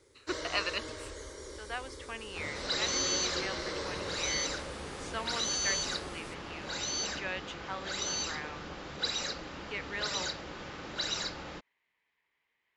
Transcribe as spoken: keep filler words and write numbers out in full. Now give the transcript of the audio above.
Evidence. So that was twenty years. Imagine being in jail for twenty years. Someone starts to believe in you. Judge Helen E. Brown. You get real hope.